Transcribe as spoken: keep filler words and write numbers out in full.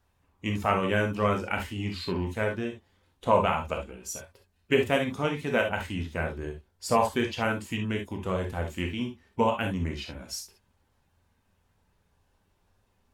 این فرایند را از اخیر شروع کرده تا به اول برسد. بهترین کاری که در اخیر کرده ساخت چند فیلم کوتاه تلفیقی با انیمیشن است.